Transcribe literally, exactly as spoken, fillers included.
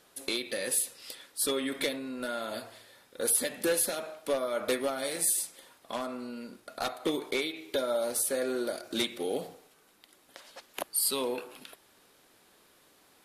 eight S. So you can uh, set this up uh, device on up to eight uh, cell LiPo. So